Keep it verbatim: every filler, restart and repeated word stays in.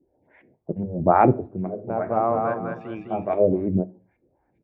com barcos, com mais naval, né? Naval ali, mas